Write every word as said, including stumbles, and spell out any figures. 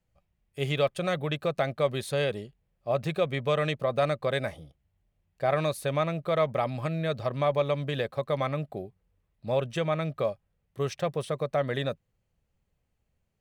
ଏହି ରଚନାଗୁଡ଼ିକ ତାଙ୍କ ବିଷୟରେ ଅଧିକ ବିବରଣୀ ପ୍ରଦାନ କରେନାହିଁ, କାରଣ ସେମାନଙ୍କର ବ୍ରାହ୍ମଣ୍ୟ ଧର୍ମାବଲମ୍ବୀ ଲେଖକମାନଙ୍କୁ ମୌର୍ଯ୍ୟମାନଙ୍କ ପୃଷ୍ଠପୋଷକତା ମିଳିନଥିଲା ।